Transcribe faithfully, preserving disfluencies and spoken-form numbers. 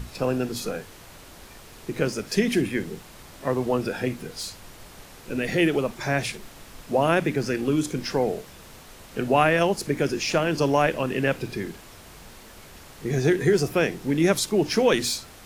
telling them to say. Because the teachers union are the ones that hate this. And they hate it with a passion. Why? Because they lose control. And why else? Because it shines a light on ineptitude. Because here, here's the thing. When you have school choice,